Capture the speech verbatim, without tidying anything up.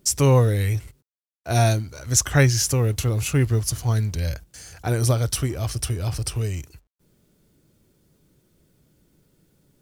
story, um, this crazy story on Twitter. I'm sure you'll be able to find it. And it was like a tweet after tweet after tweet.